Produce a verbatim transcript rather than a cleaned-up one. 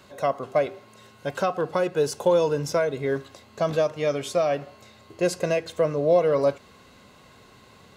copper pipe. That copper pipe is coiled inside of here, comes out the other side, disconnects from the water electric.